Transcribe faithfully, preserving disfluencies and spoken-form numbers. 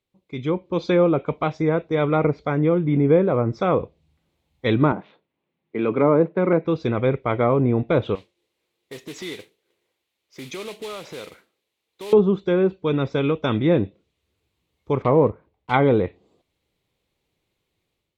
que yo poseo la capacidad de hablar español de nivel avanzado. El más, he logrado este reto sin haber pagado ni un peso. Es decir, si yo lo puedo hacer, todos ustedes pueden hacerlo también. Por favor, hágale.